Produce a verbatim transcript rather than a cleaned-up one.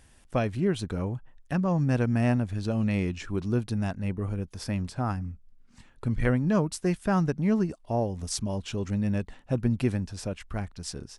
Five years ago, Emo met a man of his own age who had lived in that neighborhood at the same time. Comparing notes, they found that nearly all the small children in it had been given to such practices,